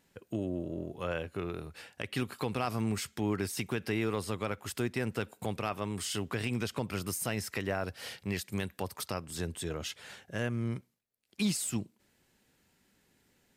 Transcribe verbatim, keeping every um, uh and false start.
O, uh, aquilo que comprávamos por cinquenta euros agora custa oitenta, que comprávamos o carrinho das compras de cem, se calhar neste momento pode custar duzentos euros. Um, isso